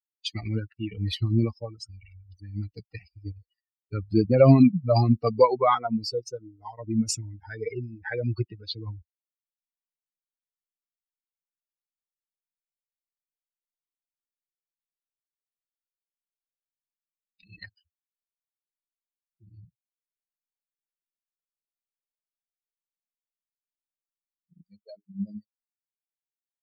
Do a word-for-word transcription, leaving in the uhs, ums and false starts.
مش معموله كتير او مش معموله خالص زي ما انت بتحكي كده. طب ده, ده لو هن... لو هنطبقه بقى على مسلسل عربي مثلا ولا حاجه، ايه الحاجه ممكن تبقى شبهه؟